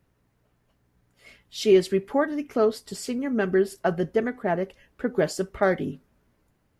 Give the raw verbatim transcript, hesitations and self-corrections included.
She is reportedly close to senior members of the Democratic Progressive Party.